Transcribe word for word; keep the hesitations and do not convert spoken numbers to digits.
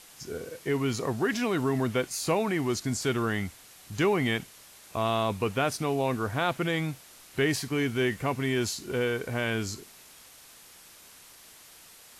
uh, it was originally rumored that Sony was considering doing it, uh, but that's no longer happening. Basically, the company is uh, has